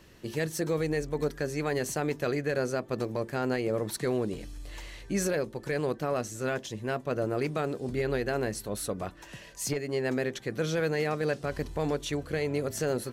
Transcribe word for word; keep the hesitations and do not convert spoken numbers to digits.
i Hercegovine zbog otkazivanja samita lidera Zapadnog Balkana i Europske unije. Izrael pokrenuo talas zračnih napada na Liban, ubijeno jedanaest osoba. Sjedinjene Američke Države najavile paket pomoći Ukrajini od sedamsto